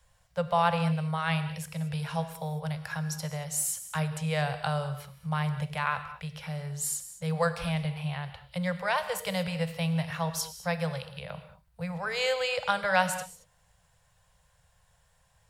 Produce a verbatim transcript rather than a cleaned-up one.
the body and the mind is going to be helpful when it comes to this idea of mind the gap, because they work hand in hand. And your breath is going to be the thing that helps regulate you. We really underestimate